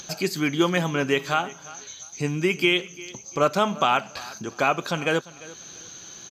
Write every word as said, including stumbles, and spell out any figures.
आज की इस वीडियो में हमने देखा हिंदी के प्रथम पाठ जो काव्यखंड का जो